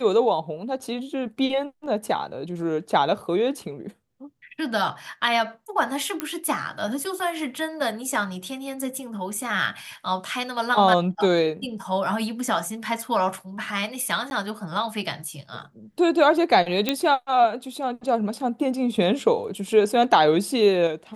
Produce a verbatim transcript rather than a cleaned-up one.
有的网红他其实是编的假的，就是假的合约情侣。是的，哎呀，不管它是不是假的，它就算是真的，你想，你天天在镜头下，呃，拍那么浪漫嗯，的对镜头，然后一不小心拍错了，重拍，那想想就很浪费感情啊。对对，而且感觉就像就像叫什么，像电竞选手，就是虽然打游戏他